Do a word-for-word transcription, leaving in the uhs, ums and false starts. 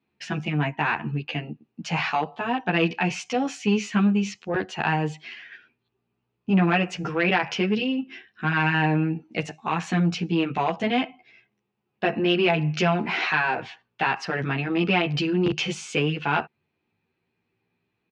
something like that, and we can to help that. But I, I still see some of these sports as, you know what, it's a great activity. Um, it's awesome to be involved in it, but maybe I don't have that sort of money, or maybe I do need to save up